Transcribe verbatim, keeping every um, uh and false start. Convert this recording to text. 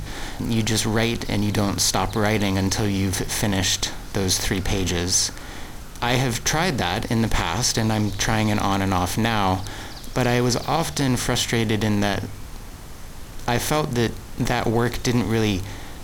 You just write and you don't stop writing until you've finished those three pages. I have tried that in the past, and I'm trying it on and off now, but I was often frustrated in that I felt that that work didn't really